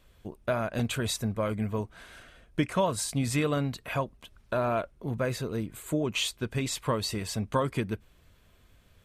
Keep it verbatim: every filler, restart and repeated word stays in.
uh, interest in Bougainville because New Zealand helped, uh, well, basically forged the peace process and brokered the